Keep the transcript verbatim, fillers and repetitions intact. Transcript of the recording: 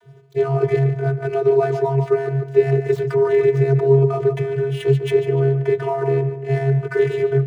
You know, again, another lifelong friend that is a great example of a dude who's just genuine, big-hearted, and a great human.